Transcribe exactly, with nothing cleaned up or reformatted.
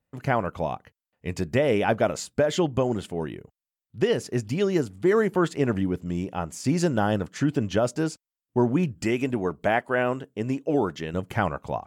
of Counterclock. And today I've got a special bonus for you. This is Delia's very first interview with me on Season nine of Truth and Justice, where we dig into her background and the origin of Counterclock.